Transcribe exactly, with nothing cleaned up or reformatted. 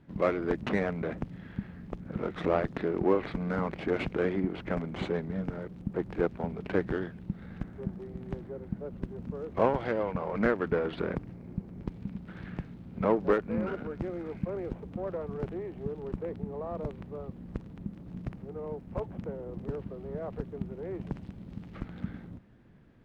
anybody they can. To, it looks like uh, Wilson announced yesterday he was coming to see me, and I picked it up on the ticker. Did he uh, get in touch with you first? Oh, hell no, never does that. No, Britain. Well, we're giving you plenty of support on Rhodesia, and we're taking a lot of, uh, you know, poke stand here from the Africans in Asia.